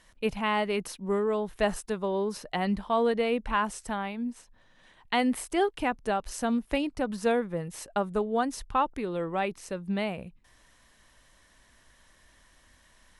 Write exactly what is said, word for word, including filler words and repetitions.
It had its rural festivals and holiday pastimes, and still kept up some faint observance of the once popular rites of May.